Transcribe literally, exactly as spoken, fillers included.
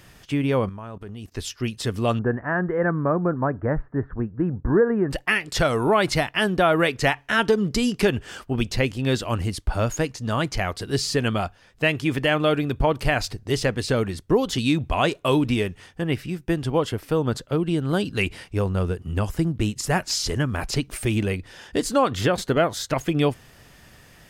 Studio a mile beneath the streets of London, and in a moment my guest this week, the brilliant actor, writer and director Adam Deacon, will be taking us on his perfect night out at the cinema. Thank you for downloading the podcast. This episode is brought to you by Odeon, and if you've been to watch a film at Odeon lately, you'll know that nothing beats that cinematic feeling. It's not just about stuffing your